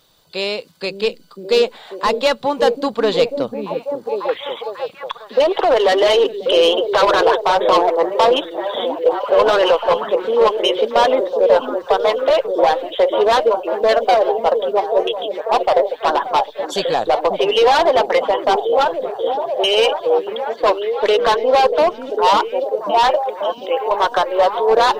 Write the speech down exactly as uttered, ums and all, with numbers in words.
¿Qué, qué, qué, qué, ¿A qué apunta tu proyecto? Dentro de la ley que instaura las PASO en el país, uno de los objetivos principales era justamente la necesidad de una inserta de los partidos políticos, ¿no? Para eso están las PASO. Sí, claro. La posibilidad de la presentación de eh, precandidatos a desempeñar este, una candidatura